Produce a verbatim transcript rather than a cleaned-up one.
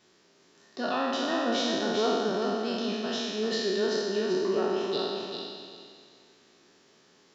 The original version above will probably give much views to those of you who grew up with it